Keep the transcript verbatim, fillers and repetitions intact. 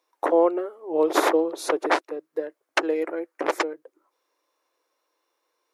Corner also suggested that the playwright referred